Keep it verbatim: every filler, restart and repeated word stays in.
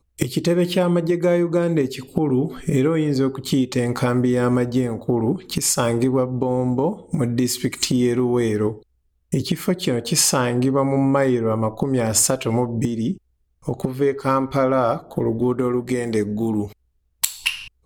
Ekitebe ky'amagye ga Uganda ekikulu era oyinza okukiyita enkambi y'amagye enkulu kisangibwa Bombo mu disitulikiti y'e Luweero. Ekifo kino kisangibwa mu mayiro amakumi asatu mu bbiri okuva e Kampala ku luguudo olugenda eggulu.